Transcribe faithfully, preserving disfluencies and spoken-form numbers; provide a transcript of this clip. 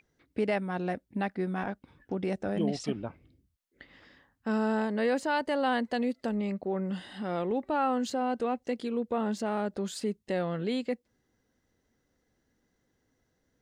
pidemmälle näkymää budjetoinnissa? Joo, kyllä. No jos ajatellaan, että nyt on niin kuin lupa on saatu, apteekin lupa on saatu, sitten on liike